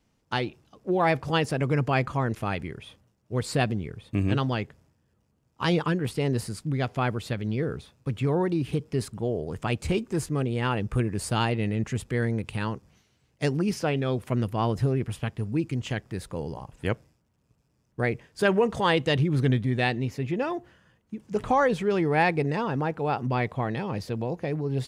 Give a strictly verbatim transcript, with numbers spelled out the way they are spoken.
I or I have clients that are going to buy a car in five years or seven years. Mm-hmm. And I'm like, I understand this is, we got five or seven years, but you already hit this goal. If I take this money out and put it aside in an interest-bearing account, at least I know from the volatility perspective, we can check this goal off. Yep. Right? So I had one client that he was going to do that, and he said, you know, the car is really ragged now. I might go out and buy a car now. I said, well, okay, we'll just